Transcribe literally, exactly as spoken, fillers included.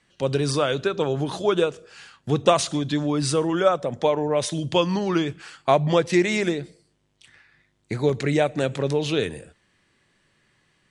Подрезают этого, выходят, вытаскивают его из-за руля, там пару раз лупанули, обматерили. И какое приятное продолжение.